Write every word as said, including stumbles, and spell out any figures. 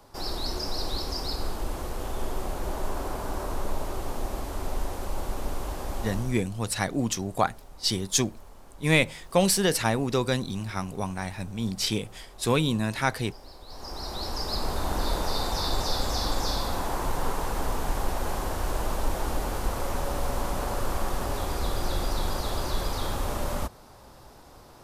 人员或财务主管协助，因为公司的财务都跟银行往来很密切，所以呢，他可以